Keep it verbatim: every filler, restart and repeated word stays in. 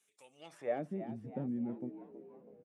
¿Cómo se hace? Y yo también me pongo.